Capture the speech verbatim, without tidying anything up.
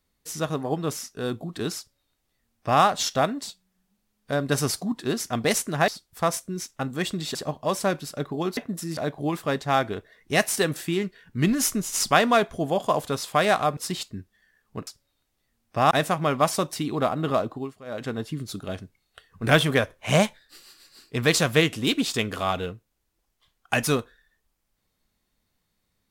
Sache, warum das äh, gut ist, war, stand, ähm, dass das gut ist. Am besten Heilfastens an wöchentlich, auch außerhalb des Alkohols, halten Sie sich alkoholfreie Tage. Ärzte empfehlen, mindestens zweimal pro Woche auf das Feierabend verzichten. Und war einfach mal Wasser, Tee oder andere alkoholfreie Alternativen zu greifen. Und da habe ich mir gedacht, hä? In welcher Welt lebe ich denn gerade? Also,